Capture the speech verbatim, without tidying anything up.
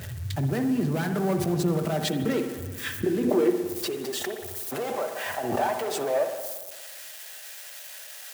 And when these van der Waals forces of attraction break, the liquid changes to vapor. And that is where